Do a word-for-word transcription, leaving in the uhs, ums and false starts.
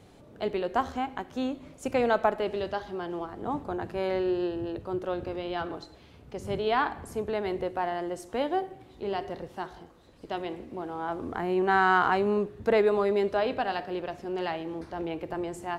El pilotaje, aquí sí que hay una parte de pilotaje manual, ¿no? Con aquel control que veíamos, que sería simplemente para el despegue y el aterrizaje. Y también, bueno, hay, una, hay un previo movimiento ahí para la calibración de la I M U también, que también se hace.